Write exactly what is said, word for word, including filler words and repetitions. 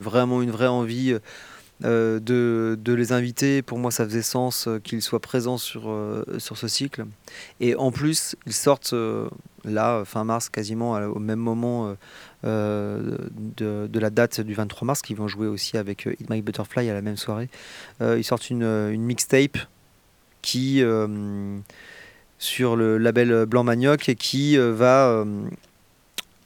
vraiment une vraie envie, heu, de de les inviter. Pour moi, ça faisait sens, heu, qu'ils soient présents sur, heu, sur ce cycle et en plus, ils sortent, heu, là, fin mars, quasiment à au même moment, heu heu, de de la date du vingt-trois mars, qu'ils vont jouer aussi avec, heu, Eat My Butterfly à la même soirée. Heu, ils sortent une, heu, une mixtape qui, hem, sur le label Blanc Manioc et qui, heu, va, hem